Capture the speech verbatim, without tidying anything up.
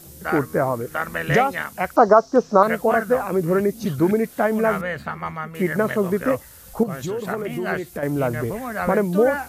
করতে হবে। জাস্ট একটা গাছকে স্নান করাতে আমি ধরে নিচ্ছি দু মিনিট টাইম লাগবে, কীটনাশক দিতে খুব জোর হলে দু মিনিট টাইম লাগবে। মানে মোট